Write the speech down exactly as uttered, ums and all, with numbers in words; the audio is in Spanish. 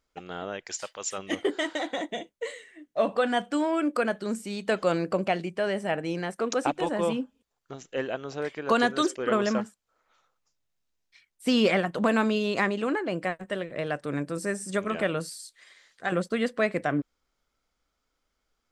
nada de qué está pasando. O con atún, con atuncito, con, con caldito de sardinas, con ¿A cositas poco? así. No, s- el- ah, no sabía que el Con atún atún les sin podría gustar. problemas. Sí, el atún. Bueno, a mi, a mi Luna le encanta el, el atún, entonces yo creo que a Ya. los, a los tuyos puede que también.